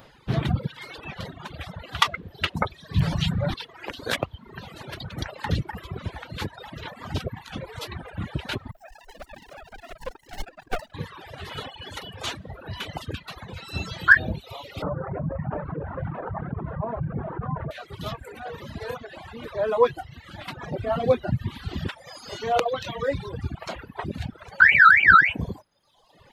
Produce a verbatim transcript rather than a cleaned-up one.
Hay que dar la vuelta, hay que dar la vuelta, hay que dar la vuelta al vehículo.